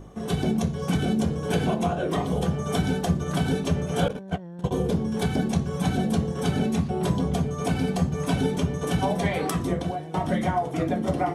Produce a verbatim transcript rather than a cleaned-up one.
Ok, si es buena pegado, bien de programa.